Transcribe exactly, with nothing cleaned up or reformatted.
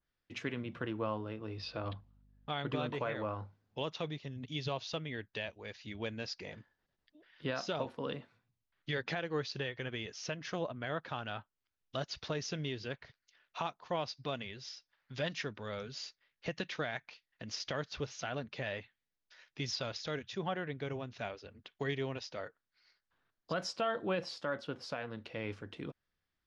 treated me pretty well lately, so we're I'm doing glad to quite hear. well. Well, let's hope you can ease off some of your debt if you win this game. Yeah, So, hopefully. your categories today are going to be Central Americana, Let's Play Some Music, Hot Cross Bunnies, Venture Bros, Hit the Track, and Starts with Silent K. These uh, start at two hundred and go to one thousand. Where do you want to start? Let's start with starts with Silent K for two.